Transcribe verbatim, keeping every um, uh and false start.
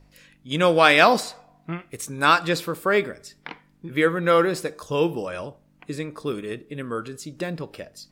You know why else? Hmm. It's not just for fragrance. Have you ever noticed that clove oil is included in emergency dental kits?